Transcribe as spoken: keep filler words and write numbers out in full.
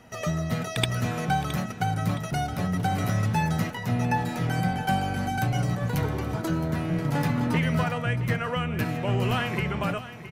Heaving by the lake in a running bowline, heaving by the